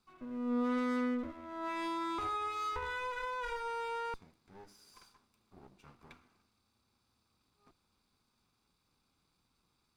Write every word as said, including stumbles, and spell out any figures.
this will jump up.